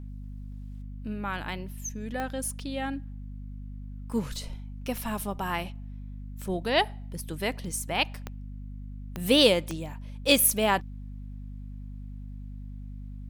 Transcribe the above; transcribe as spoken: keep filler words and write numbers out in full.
Mal einen Fühler riskieren? Gut, Gefahr vorbei. Vogel, bist du wirklich weg? Wehe dir, es wär...